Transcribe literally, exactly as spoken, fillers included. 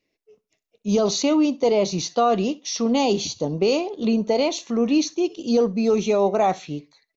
I al seu interès històric s'uneix també l'interès florístic i el biogeogràfic.